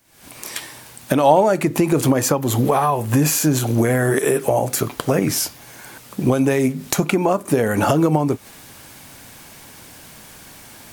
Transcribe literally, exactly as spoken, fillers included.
And all I could think of to myself was, wow, this is where it all took place. When they took him up there and hung him on the